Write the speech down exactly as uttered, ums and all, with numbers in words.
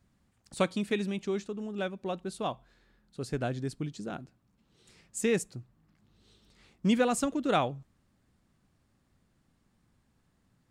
Só que, infelizmente, hoje todo mundo leva pro lado pessoal. Sociedade despolitizada. Sexto, nivelação cultural.